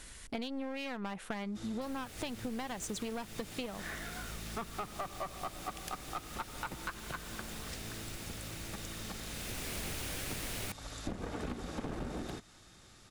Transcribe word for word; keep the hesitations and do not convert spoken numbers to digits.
And in your ear, my friend, you will not think who met us as we left the field.